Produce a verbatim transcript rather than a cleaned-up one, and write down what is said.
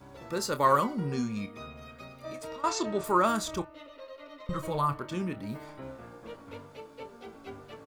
purpose of our own new year, it's possible for us to wonderful opportunity